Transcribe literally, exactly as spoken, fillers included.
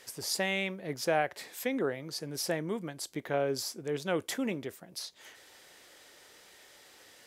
It's the same exact fingerings and the same movements because there's no tuning difference.